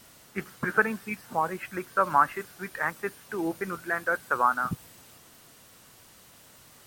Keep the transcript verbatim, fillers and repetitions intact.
Its preferring feeds forest lakes or marshes with access to open woodland or savanna.